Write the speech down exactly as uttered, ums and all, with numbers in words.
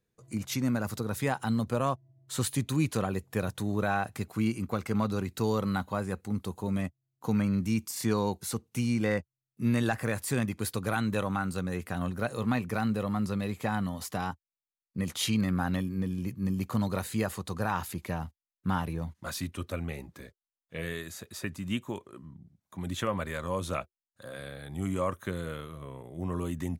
Il cinema e la fotografia hanno però sostituito la letteratura, che qui in qualche modo ritorna quasi appunto come, come indizio sottile nella creazione di questo grande romanzo americano. Il gra- ormai il grande romanzo americano sta nel cinema, nel, nel, nell'iconografia fotografica, Mario. Ma sì, totalmente. Eh, se, se ti dico, come diceva Maria Rosa, eh, New York eh, uno lo ident-